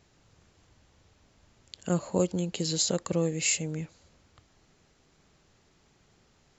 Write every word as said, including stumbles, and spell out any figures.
охотники за сокровищами